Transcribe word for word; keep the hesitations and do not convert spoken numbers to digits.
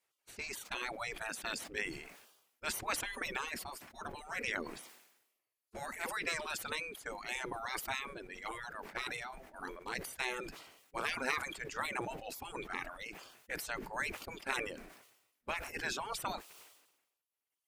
C Skywave S S B, the Swiss Army knife of portable radios. For everyday listening to A M or F M in the yard or patio or on the nightstand without having to drain a mobile phone battery, it's a great companion. But it is also